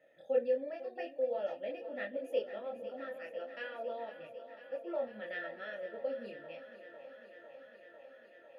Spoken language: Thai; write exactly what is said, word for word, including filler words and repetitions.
คนเยอะมึงไม่ต้องไปกลัวหรอกแล้วนี่กูนัดมึงสิบรอบมึงก็มาสายไปแล้วเก้ารอบเนี่ยแล้วกูรอมึงมานานมากแล้วกูก็หิวเนี่ย